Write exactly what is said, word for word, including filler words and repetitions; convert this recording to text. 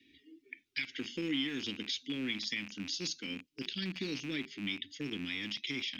After four years of exploring San Francisco, the time feels right for me to further my education.